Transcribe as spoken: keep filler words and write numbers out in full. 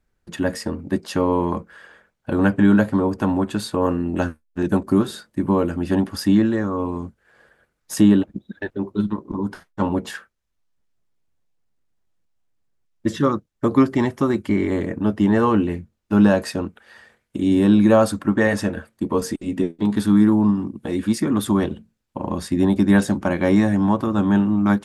mucho la acción. De hecho, algunas películas que me gustan mucho son las de Tom Cruise, tipo Las Misión Imposible o... Sí, las de Tom Cruise me me gustan mucho. De hecho, Tom Cruise tiene esto de que no tiene doble, doble de acción. Y él graba sus propias escenas. Tipo, si tienen que subir un edificio, lo sube él. O si tiene que tirarse en paracaídas en moto, también lo ha hecho